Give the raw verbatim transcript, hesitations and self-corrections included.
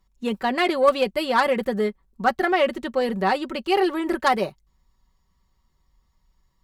என் கண்ணாடி ஓவியத்தை யார் எடுத்தது? பத்திரமா எடுத்துட்டு போயிருந்தா இப்படி கீறல் விழுந்திருக்காதே.